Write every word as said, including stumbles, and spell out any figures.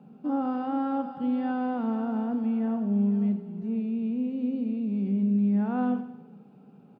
قيام يوم الدين يا